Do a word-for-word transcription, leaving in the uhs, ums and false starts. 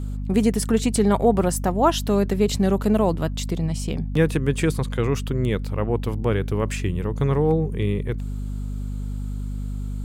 видит исключительно образ того, что это вечный рок-н-ролл двадцать четыре на семь? Я тебе честно скажу, что нет. Работа в баре — это вообще не рок-н-ролл, и это...